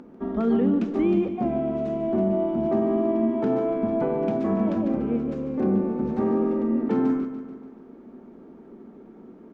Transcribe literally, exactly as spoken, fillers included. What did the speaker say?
Pollute the air.